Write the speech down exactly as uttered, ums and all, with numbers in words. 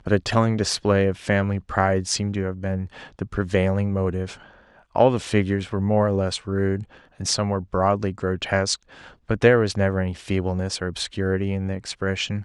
but a telling display of family pride seemed to have been the prevailing motive. All the figures were more or less rude, and some were broadly grotesque, but there was never any feebleness or obscurity in the expression.